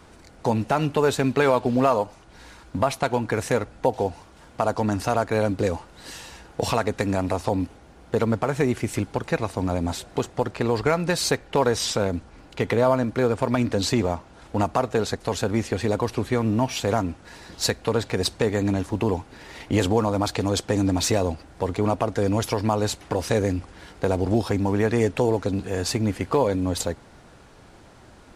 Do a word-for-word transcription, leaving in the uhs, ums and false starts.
Con tanto desempleo acumulado, basta con crecer poco para comenzar a crear empleo. Ojalá que tengan razón, pero me parece difícil. ¿Por qué razón, además? Pues porque los grandes sectores eh, que creaban empleo de forma intensiva, una parte del sector servicios y la construcción, no serán sectores que despeguen en el futuro. Y es bueno, además, que no despeguen demasiado, porque una parte de nuestros males proceden de la burbuja inmobiliaria y de todo lo que eh, significó en nuestra